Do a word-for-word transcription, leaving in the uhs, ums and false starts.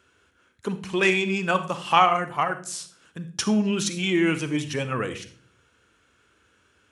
complaining of the hard hearts and tuneless ears of his generation.